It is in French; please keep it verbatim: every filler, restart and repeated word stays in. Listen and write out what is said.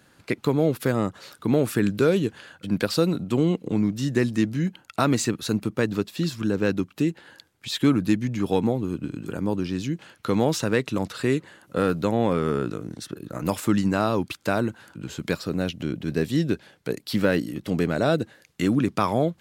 Comment on fait un, comment on fait le deuil d'une personne dont on nous dit dès le début « Ah, mais c'est, ça ne peut pas être votre fils, vous l'avez adopté », puisque le début du roman de, de, de la mort de Jésus commence avec l'entrée euh, dans, euh, dans un orphelinat, hôpital de ce personnage de, de David qui va tomber malade et où les parents